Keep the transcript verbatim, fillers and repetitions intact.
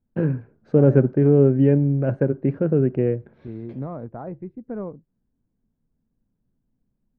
Son acertijos bien acertijos, así que Sí, no, estaba difícil, pero